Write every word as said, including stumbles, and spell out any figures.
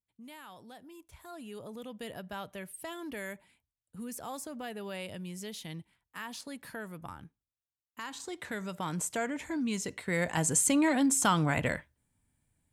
Now, let me tell you a little bit about their founder, who is also, by the way, a musician, Ashley Curvabon. Ashley Curvabon started her music career as a singer and songwriter.